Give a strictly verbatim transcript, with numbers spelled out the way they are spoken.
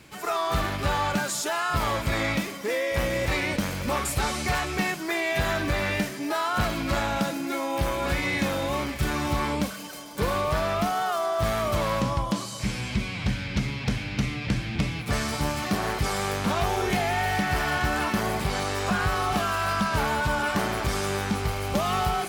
Från Klara kör vi hej. Mag snacka med mer med namn nu i und du. Oh yeah.